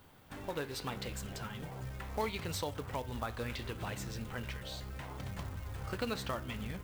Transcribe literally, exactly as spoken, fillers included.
although this might take some time, or you can solve the problem by going to Devices and Printers. Click on the Start menu,